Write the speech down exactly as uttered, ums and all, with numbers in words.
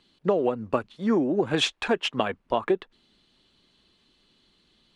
No one but you has touched my pocket.